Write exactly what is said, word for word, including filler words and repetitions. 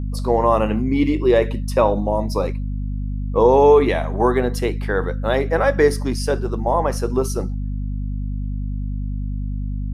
what's going on. And immediately I could tell Mom's like, oh yeah, we're going to take care of it. And I, and I basically said to the mom, I said, listen,